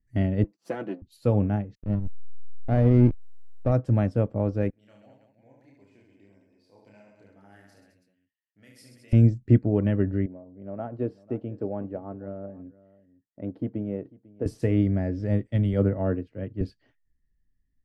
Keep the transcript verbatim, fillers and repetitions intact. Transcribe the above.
and it sounded so nice. And I thought to myself, I was like, you know, more, more people should be doing this, opening up their minds and mixing things people would never dream of. You know, not just sticking to one genre and and keeping it the same as a- any other artist, right? Just